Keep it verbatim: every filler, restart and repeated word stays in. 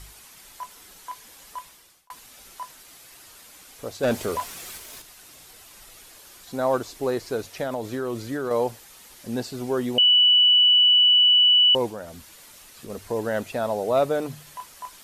Press enter. So now our display says channel zero zero, and this is where you want to program. So you want to program channel eleven.